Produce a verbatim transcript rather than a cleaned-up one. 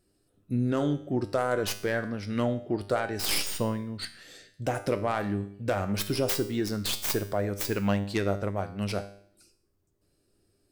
não cortar as pernas, não cortar esses sonhos. Dá trabalho, dá, mas tu já sabias antes de ser pai ou de ser mãe que ia dar trabalho, não já?